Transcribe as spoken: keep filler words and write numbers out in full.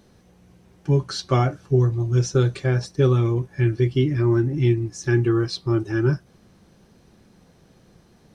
Book spot for Melissa Castillo and Vicki Allen in Sandarus, Montana.